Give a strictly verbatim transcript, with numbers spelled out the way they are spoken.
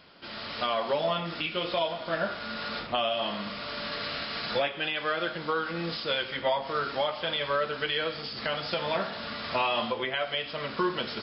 Uh, Roland EcoSolvent printer. Um, like many of our other conversions, uh, if you've offered, watched any of our other videos, this is kind of similar, um, but we have made some improvements.